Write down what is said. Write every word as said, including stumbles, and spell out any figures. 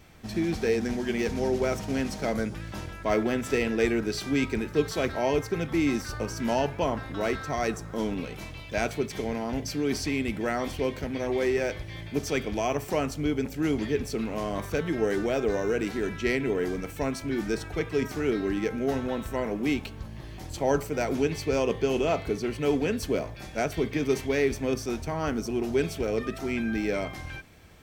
Tuesday, and then we're going to get more west winds coming by Wednesday and later this week, and it looks like all it's going to be is a small bump, right tides only. That's what's going on. I don't really see any groundswell coming our way yet. Looks like a lot of fronts moving through. We're getting some uh, February weather already here in January. When the fronts move this quickly through, where you get more than one front a week, it's hard for that wind swell to build up because there's no wind swell. That's what gives us waves most of the time, is a little wind swell in between the uh,